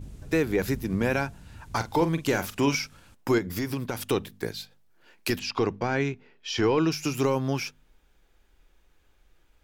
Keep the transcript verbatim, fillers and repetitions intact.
προστατεύει αυτή την μέρα ακόμη και αυτούς που εκδίδουν ταυτότητες και τους σκορπάει σε όλους τους δρόμους